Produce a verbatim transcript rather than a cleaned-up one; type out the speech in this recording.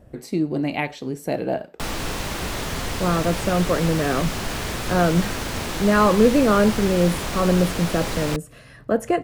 to when they actually set it up. Wow, that's so important to know. Um, now, moving on from these common misconceptions, let's get